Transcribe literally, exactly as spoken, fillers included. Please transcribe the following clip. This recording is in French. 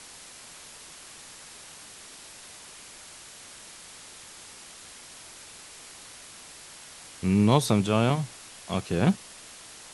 Non, ça me dit rien. Ok.